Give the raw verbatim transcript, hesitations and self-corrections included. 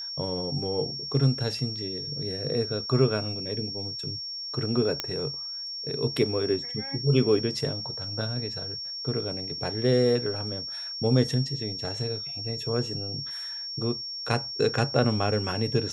어, 뭐 그런 탓인지 예, 애가 걸어가는구나 이런 거 보면 좀 그런 것 같아요. 에, 어깨 뭐 이렇게 구부리고 이렇지 않고 당당하게 잘 걸어가는 게 발레를 하면 몸의 전체적인 자세가 굉장히 좋아지는 것 같, 같다는 말을 많이 들었어요.